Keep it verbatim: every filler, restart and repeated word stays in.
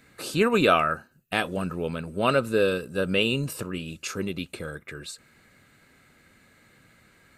here we are at Wonder Woman, one of the, the main three Trinity characters.